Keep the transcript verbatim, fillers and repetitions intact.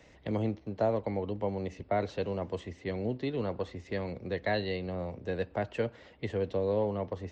Hemos intentado como grupo municipal ser una oposición útil, una oposición de calle y no de despacho, y sobre todo una oposición